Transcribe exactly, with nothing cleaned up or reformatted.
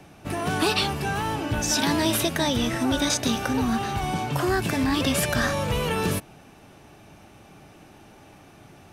え、知らない世界へ踏み出していくのは怖くないですか？